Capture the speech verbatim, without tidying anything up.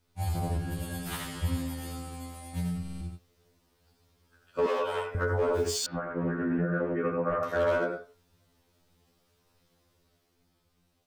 Hello, everyone. This is Michael here. We don't know about